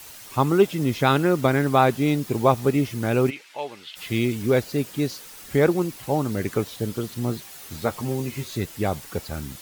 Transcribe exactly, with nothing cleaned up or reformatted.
حملٕچ نشانہٕ بنن واجیٚنۍ تٔرۄہُ ؤرِش میلوری اووَنز چھِ یوٗ ایس اے کِس فیئرون تھرون میڈیکل سینٹرَس منٛز زخمَو نِش صحت یاب گژھان۔